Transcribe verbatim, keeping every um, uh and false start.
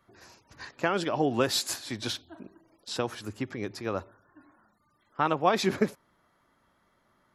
Karen's got a whole list. She's just selfishly keeping it together. Hannah, why should we...